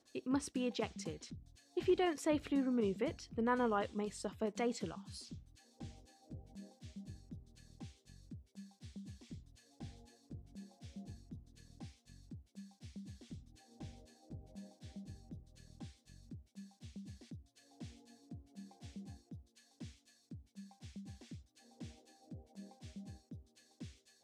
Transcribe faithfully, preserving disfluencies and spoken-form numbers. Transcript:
it must be ejected. If you don't safely remove it, the Nanolite may suffer data loss.